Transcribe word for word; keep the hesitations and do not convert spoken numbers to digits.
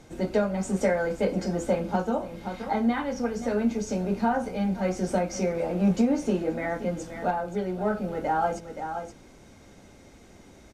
that don't necessarily fit into the same puzzle. And that is what is so interesting, because in places like Syria, you do see Americans uh, really working with allies. with allies.